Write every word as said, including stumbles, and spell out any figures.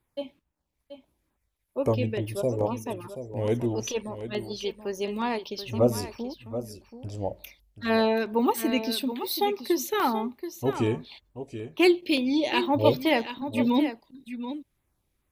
Ok, Dans bah l'idée, tu vois, ça c'est va. bien, ça va. Ouais, de ouf. Ok, bon, vas-y, je vais te poser moi la question du Vas-y, coup. dis-moi. Euh, bon, moi, c'est des questions plus simples que ça, hein. Ok, Quel pays a ouais. remporté la Coupe du Monde